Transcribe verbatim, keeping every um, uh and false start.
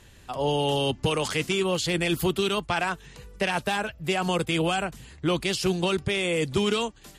o por objetivos en el futuro para tratar de amortiguar lo que es un golpe duro